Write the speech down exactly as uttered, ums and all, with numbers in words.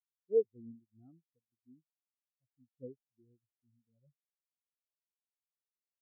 "Here's the wounded man," said the Jew, passing close to the older twin brother.